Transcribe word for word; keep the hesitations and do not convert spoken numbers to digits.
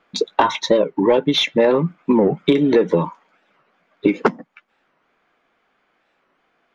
after rubbish smell more ill leather. If